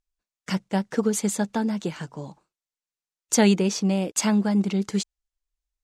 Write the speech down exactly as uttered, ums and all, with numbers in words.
각각 그곳에서 떠나게 하고 저희 대신에 장관들을 두시